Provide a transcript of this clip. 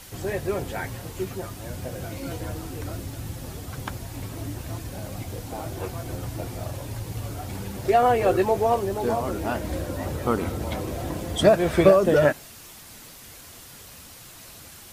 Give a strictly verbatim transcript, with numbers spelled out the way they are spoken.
What are you doing, Jack? Ja, ja, det må gå an, det må gå an. Her. Hør du. Så du fyller etter.